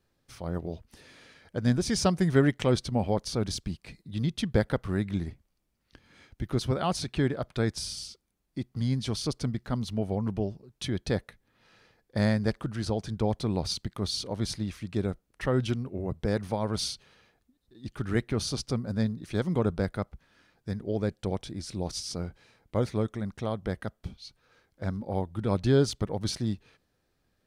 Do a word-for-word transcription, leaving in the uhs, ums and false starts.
firewall. And then this is something very close to my heart, so to speak. You need to back up regularly, because without security updates, it means your system becomes more vulnerable to attack. And that could result in data loss, because obviously if you get a Trojan or a bad virus, it could wreck your system. And then if you haven't got a backup, then all that data is lost. So both local and cloud backups um, are good ideas, but obviously